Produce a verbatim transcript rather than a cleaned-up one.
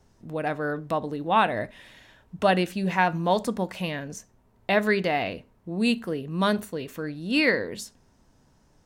whatever bubbly water. But if you have multiple cans every day, weekly, monthly, for years,